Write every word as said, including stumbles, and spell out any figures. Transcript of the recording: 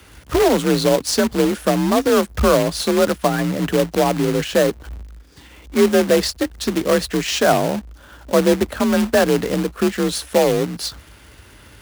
Pools result simply from mother-of-pearl solidifying into a globular shape. Either they stick to the oyster's shell, or they become embedded in the creature's folds.